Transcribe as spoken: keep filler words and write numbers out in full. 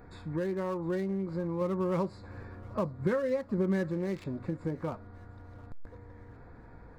radar rings and whatever else a very active imagination can think up.